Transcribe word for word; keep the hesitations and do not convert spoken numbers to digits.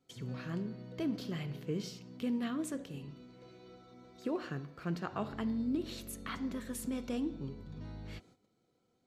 Johann, dem kleinen Fisch, genauso ging. Johann konnte auch an nichts anderes mehr denken.